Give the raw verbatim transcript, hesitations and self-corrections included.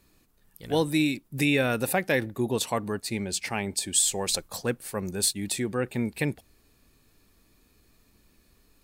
You know? Well, the the uh, the fact that Google's hardware team is trying to source a clip from this YouTuber can can